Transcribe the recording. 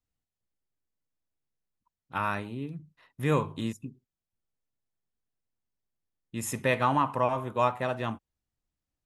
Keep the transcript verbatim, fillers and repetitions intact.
Aí, viu? E, se- e se pegar uma prova igual aquela de